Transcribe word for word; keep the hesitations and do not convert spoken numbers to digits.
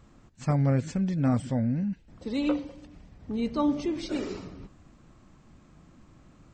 상말 섬지 나송 드리 니동 줍시